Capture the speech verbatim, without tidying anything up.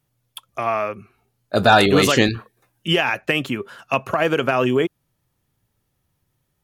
uh, evaluation. Like, yeah, thank you. A private evaluation.